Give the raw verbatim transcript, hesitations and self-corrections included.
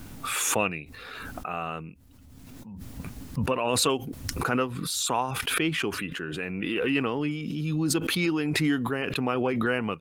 funny. Um, but also kind of soft facial features. And, you know, he, he was appealing to your grand, to my white grandmother.